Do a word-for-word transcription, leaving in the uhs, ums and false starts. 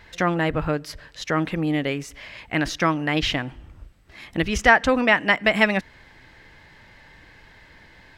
strong neighbourhoods, strong communities, and a strong nation. And if you start talking about na- having a